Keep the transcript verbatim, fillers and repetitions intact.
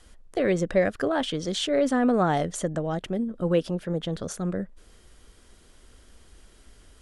"There is a pair of galoshes, as sure as I'm alive," said the watchman, awaking from a gentle slumber.